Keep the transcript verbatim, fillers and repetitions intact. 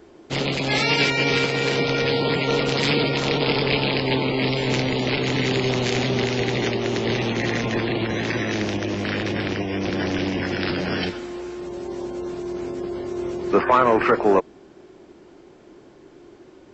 The final trickle of